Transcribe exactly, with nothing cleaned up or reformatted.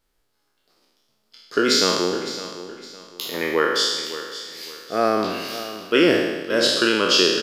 Pretty simple, and it works. Um, but yeah, that's pretty much it.